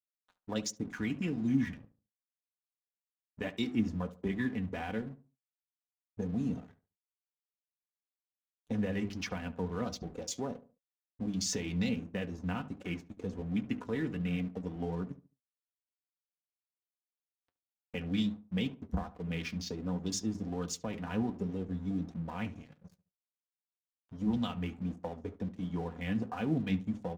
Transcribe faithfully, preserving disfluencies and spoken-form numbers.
likes to create the illusion that it is much bigger and badder than we are, and that it can triumph over us. Well, guess what? We say nay. That is not the case, because when we declare the name of the Lord and we make the proclamation, say, no, this is the Lord's fight, and I will deliver you into my hands. You will not make me fall victim to your hands. I will make you fall